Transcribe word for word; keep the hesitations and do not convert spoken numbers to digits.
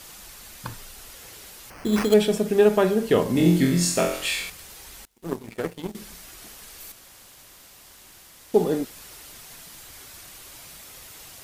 E você vai achar essa primeira página aqui, ó, Make Restart. Eu vou clicar aqui. Comando.